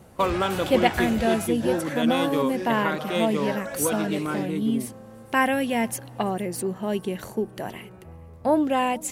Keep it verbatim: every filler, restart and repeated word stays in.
که به اندازه تمام برگ‌های رقصان پاییز برایت آرزوهای خوب دارد. عمرت